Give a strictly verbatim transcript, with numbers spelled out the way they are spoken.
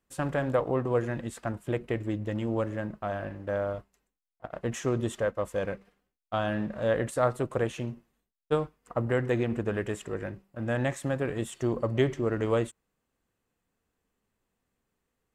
sometimes the old version is conflicted with the new version, and uh, it shows this type of error, and uh, it's also crashing. So update the game to the latest version. And the next method is to update your device